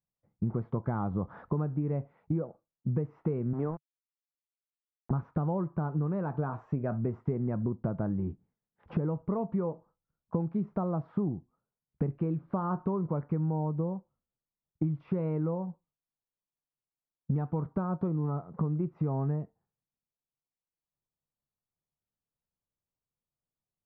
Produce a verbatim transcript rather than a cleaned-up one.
in questo caso, come a dire io bestemmio, ma stavolta non è la classica bestemmia buttata lì, ce l'ho proprio con chi sta lassù, perché il fato in qualche modo, il cielo mi ha portato in una condizione